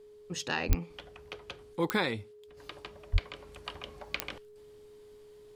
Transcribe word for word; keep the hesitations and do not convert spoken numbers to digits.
steigen. Okay.